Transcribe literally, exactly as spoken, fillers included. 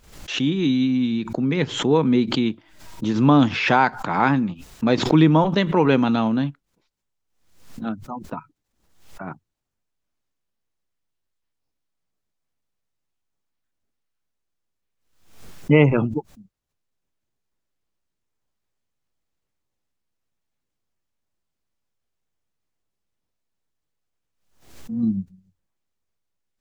e começou a meio que desmanchar a carne. Mas com limão não tem problema não, né? Não, então tá. Tá. É, eu vou- hum.